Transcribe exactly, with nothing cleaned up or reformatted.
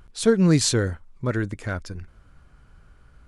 "Certainly, sir," muttered the captain.